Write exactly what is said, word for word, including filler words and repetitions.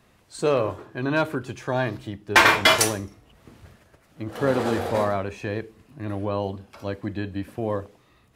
So, in an effort to try and keep this from pulling incredibly far out of shape, I'm going to weld like we did before.